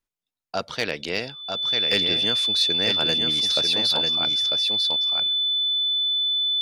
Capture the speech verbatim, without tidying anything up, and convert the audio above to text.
Après la guerre, après la elle guerre, devient fonctionnaire elle à l'administration centrale.